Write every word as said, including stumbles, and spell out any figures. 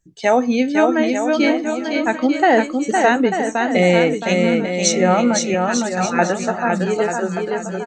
Que é horrível, que é horrível, mas que, horrível, que, que acontece, acontece, sabe? Você sabe? É, é, é, te ama, te ama, te ama, dessa família, família, família.